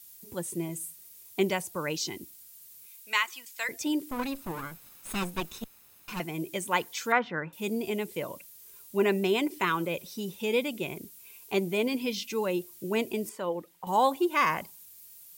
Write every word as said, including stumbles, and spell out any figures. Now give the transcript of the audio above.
hopelessness, and desperation. Matthew thirteen forty-four says the kingdom of heaven is like treasure hidden in a field. When a man found it, he hid it again, and then in his joy went and sold all he had